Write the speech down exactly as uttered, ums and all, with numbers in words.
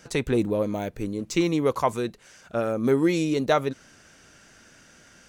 They played well in my opinion. Tierney recovered. Uh, Marie and David